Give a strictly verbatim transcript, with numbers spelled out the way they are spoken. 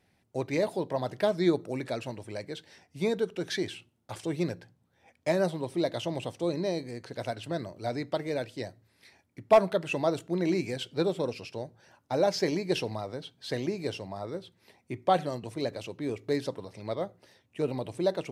ότι έχω πραγματικά δύο πολύ καλούς τερματοφύλακες, γίνεται το εξής. Αυτό γίνεται. Ένας τερματοφύλακας όμως αυτό είναι ξεκαθαρισμένο. Δηλαδή υπάρχει ιεραρχία. Υπάρχουν κάποιες ομάδες που είναι λίγες, δεν το θεωρώ σωστό, αλλά σε λίγες ομάδες, σε λίγες ομάδες υπάρχει ο τερματοφύλακας ο οποίος παίζει στα πρωταθλήματα και ο τερματοφύλακας